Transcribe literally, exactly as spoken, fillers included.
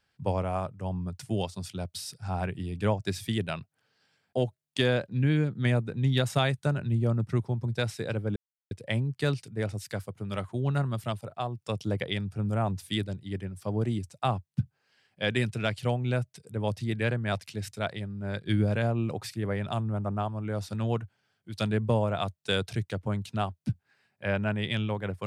bara de två som släpps här i gratisfeeden. Och eh, nu med nya sajten nyöneproduktion punkt se är det väldigt enkelt. Dels att skaffa prenumerationer, men framför allt att lägga in prenumerantfeeden i din favoritapp. Eh, det är inte det där krånglet det var tidigare med att klistra in eh, U R L och skriva in användarnamn och lösenord. Utan det är bara att eh, trycka på en knapp eh, när ni är inloggade på